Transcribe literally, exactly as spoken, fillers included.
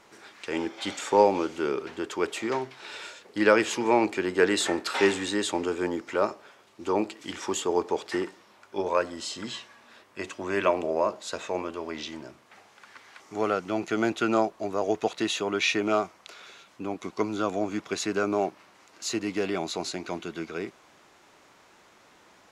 qui a une petite forme de, de toiture. Il arrive souvent que les galets sont très usés, sont devenus plats, donc il faut se reporter au rail ici et trouver l'endroit, sa forme d'origine. Voilà, donc maintenant on va reporter sur le schéma. Donc comme nous avons vu précédemment, c'est des galets en cent cinquante degrés.